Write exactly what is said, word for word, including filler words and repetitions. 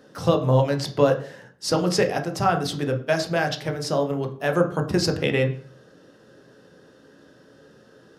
club moments, but some would say at the time this would be the best match Kevin Sullivan would ever participate in.